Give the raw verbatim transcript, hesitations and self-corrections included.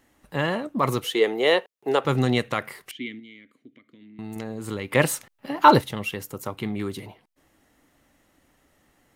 E, bardzo przyjemnie. Na pewno nie tak przyjemnie jak chłopakom z Lakers, ale wciąż jest to całkiem miły dzień.